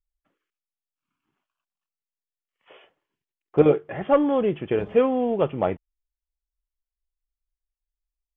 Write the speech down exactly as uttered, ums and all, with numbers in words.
그 해산물이 주재료 새우가 좀 많이